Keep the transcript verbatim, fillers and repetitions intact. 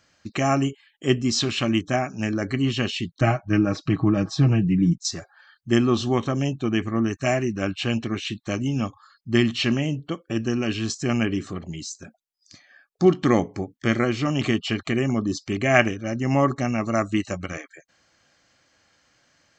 musicali e di socialità nella grigia città della speculazione edilizia, dello svuotamento dei proletari dal centro cittadino del cemento e della gestione riformista. Purtroppo, per ragioni che cercheremo di spiegare, Radio Morgan avrà vita breve.